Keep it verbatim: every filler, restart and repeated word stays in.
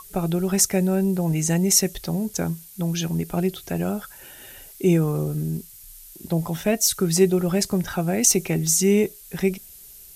par Dolores Cannon dans les années soixante-dix, donc j'en ai parlé tout à l'heure. Et euh, donc en fait, ce que faisait Dolores comme travail, c'est qu'elle faisait ré-